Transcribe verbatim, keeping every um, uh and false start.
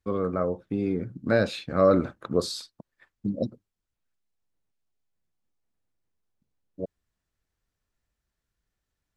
لو في ماشي هقول لك بص.